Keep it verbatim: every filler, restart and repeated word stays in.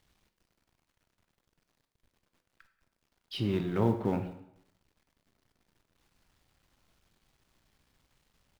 Qué loco.